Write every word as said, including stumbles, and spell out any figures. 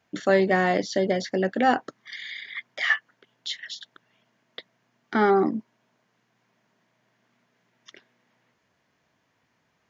for you guys so you guys can look it up. That would be just great. Um